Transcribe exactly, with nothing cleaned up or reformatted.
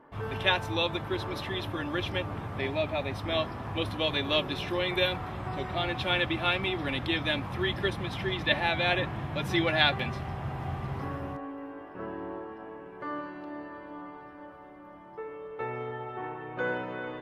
The cats love the Christmas trees for enrichment. They love how they smell. Most of all, they love destroying them. So Con and China behind me, we're gonna give them three Christmas trees to have at it. Let's see what happens.